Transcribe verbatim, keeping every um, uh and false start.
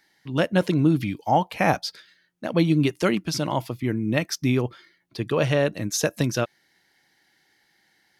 Let nothing move you, all caps. That way you can get thirty percent off of your next deal to go ahead and set things up.